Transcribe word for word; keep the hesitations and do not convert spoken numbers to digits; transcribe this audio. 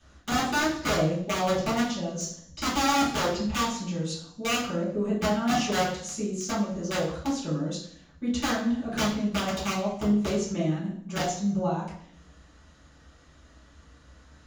On that day, while at Natchez, taking on board passengers, Walker, who had been on shore to see some of his old customers, returned accompanied by a tall, thin-faced man dressed in black,